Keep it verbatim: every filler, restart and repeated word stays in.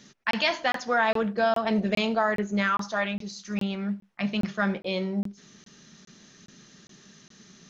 I guess that's where I would go. And the Vanguard is now starting to stream, I think, from in